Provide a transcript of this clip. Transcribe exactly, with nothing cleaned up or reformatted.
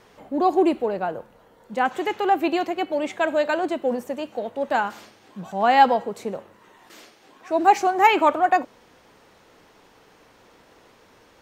হুড়োহুড়ি পড়ে গেল। যাত্রীদের তোলা ভিডিও থেকে পরিষ্কার হয়ে গেল যে পরিস্থিতি কতটা ভয়াবহ ছিল। সোমবার সন্ধ্যায় এই ঘটনাটা